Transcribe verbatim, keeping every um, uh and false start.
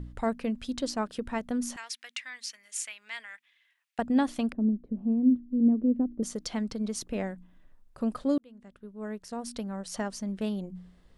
Parker and Peters occupied themselves by turns in the same manner, but nothing coming to hand, we now gave up this attempt in despair, concluding that we were exhausting ourselves in vain.